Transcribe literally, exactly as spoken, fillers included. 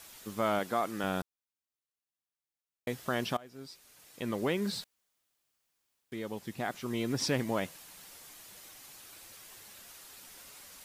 We've uh, gotten uh, franchises in the wings. Be able to capture me in the same way.